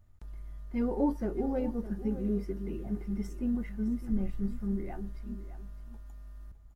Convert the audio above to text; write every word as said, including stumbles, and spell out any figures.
They were also all able to think lucidly and could distinguish hallucinations from reality.